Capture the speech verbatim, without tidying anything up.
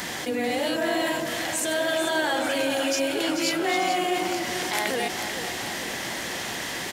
River, so lovely we made.